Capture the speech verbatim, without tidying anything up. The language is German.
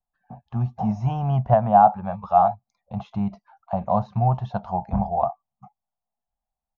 Durch die semipermeable Membran entsteht ein osmotischer Druck im Rohr.